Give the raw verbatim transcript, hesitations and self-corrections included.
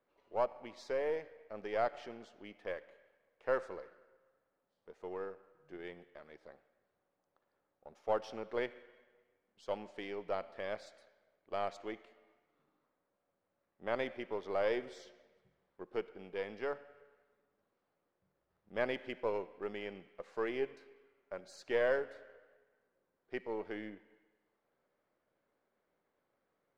what we say and the actions we take carefully before doing anything. Unfortunately, some failed that test last week. Many people's lives were put in danger. Many people remain afraid and scared. People who